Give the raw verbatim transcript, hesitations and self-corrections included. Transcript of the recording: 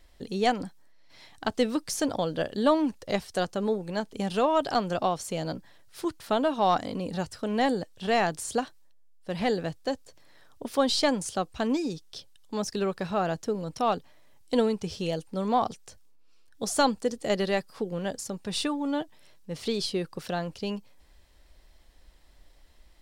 igen. Att i vuxen ålder, långt efter att ha mognat i en rad andra avseenden, fortfarande ha en irrationell rädsla för helvetet och få en känsla av panik om man skulle råka höra tungotal är nog inte helt normalt. Och samtidigt är det reaktioner som personer med frikyrkoförankring